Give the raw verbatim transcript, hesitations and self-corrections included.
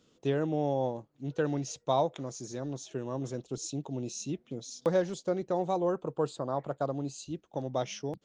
termo intermunicipal que nós fizemos, nós firmamos entre os cinco municípios, reajustando então o valor proporcional para cada município, como baixou,